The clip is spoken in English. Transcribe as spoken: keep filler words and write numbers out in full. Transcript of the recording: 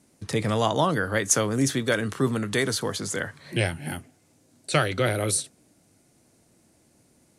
taken a lot longer, right? So at least we've got improvement of data sources there. Yeah, yeah. Sorry, go ahead. I was...